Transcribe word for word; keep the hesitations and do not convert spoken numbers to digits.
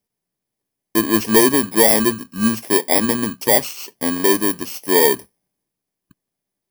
It was later grounded, used for armament tests, and later destroyed.